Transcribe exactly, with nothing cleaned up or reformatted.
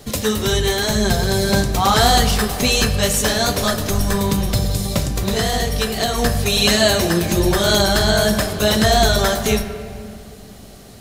عاشوا في بساطتهم لكن أوفياء وجواد بلا رتب